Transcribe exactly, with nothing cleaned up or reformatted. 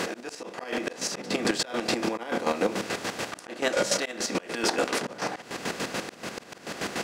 this will probably be the sixteenth or seventeenth one I've gone to. I can't stand to see my disc on the floor.